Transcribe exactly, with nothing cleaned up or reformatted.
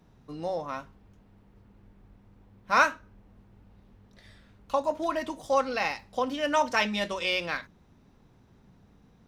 มึงโง่ฮะฮะเขาก็พูดได้ทุกคนแหละคนที่จะนอกใจเมียตัวเองอ่ะ